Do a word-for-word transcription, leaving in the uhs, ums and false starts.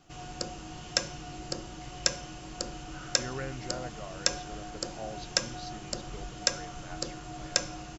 Birenjanagar is one of Nepal's few cities built under a master plan.